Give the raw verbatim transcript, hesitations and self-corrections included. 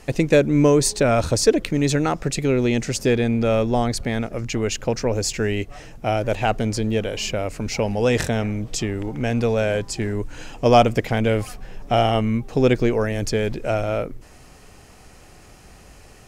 I think that most uh, Hasidic communities are not particularly interested in the long span of Jewish cultural history uh, that happens in Yiddish, uh, from Sholem Aleichem to Mendele to a lot of the kind of um, politically oriented uh,